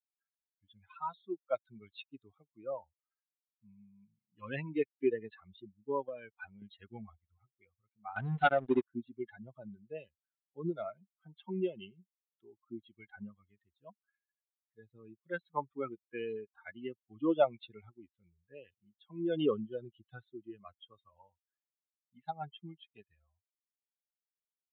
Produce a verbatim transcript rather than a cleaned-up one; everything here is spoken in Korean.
일종의 하숙 같은 걸 치기도 하고요. 음, 여행객들에게 잠시 묵어갈 방을 제공하기도 하고요. 그렇게 많은 사람들이 그 집을 다녀갔는데 어느 날 한 청년이 또 그 집을 다녀가게 되죠. 그래서 이 포레스트 검프가 그때 다리에 보조 장치를 하고 있었는데 이 청년이 연주하는 기타 소리에 맞춰서 이상한 춤을 추게 돼요.